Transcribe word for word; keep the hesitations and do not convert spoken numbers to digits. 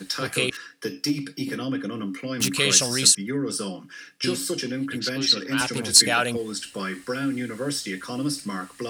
to tackle okay. the deep economic and unemployment crisis of the Eurozone. Just such an unconventional instrument has been proposed by Brown University economist Mark Black.